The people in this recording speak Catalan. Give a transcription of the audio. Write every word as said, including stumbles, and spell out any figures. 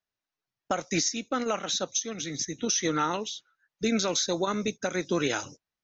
Participa en les recepcions institucionals dins el seu àmbit territorial.